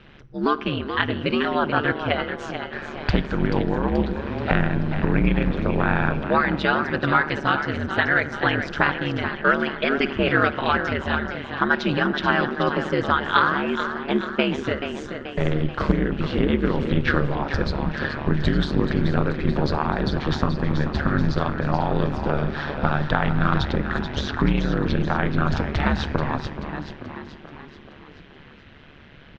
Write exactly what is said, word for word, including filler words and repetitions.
Looking at a video of other kids. Take the real world and bring it into the lab. Warren Jones with the Marcus Autism Center explains tracking an early indicator of autism. How much a young child focuses on eyes and faces. A clear behavioral feature of autism. Reduce looking at other people's eyes, which is something that turns up in all of the uh, diagnostic screeners and diagnostic tests for autism.